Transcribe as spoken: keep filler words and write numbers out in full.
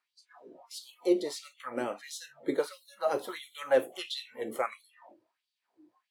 So it is not pronounced because no, actually you don't have it in, in front of you.